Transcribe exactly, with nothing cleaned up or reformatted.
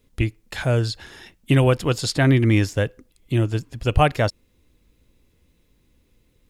because, you know, what's, what's astounding to me is that, you know, the, the podcast